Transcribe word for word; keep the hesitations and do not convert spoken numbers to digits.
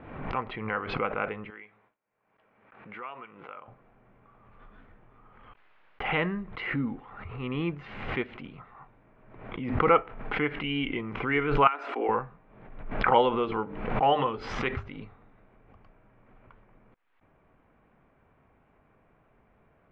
I'm too nervous about that injury. Drummond, though. ten two. He needs fifty. He's put up fifty in three of his last four. All of those were almost sixty.